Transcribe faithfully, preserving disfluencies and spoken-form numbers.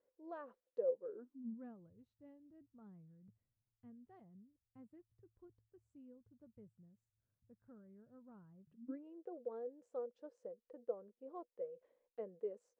laughed over, relished, and admired. And then, as if to put the seal to the business, the courier arrived, bringing the one Sancho sent to Don Quixote, and this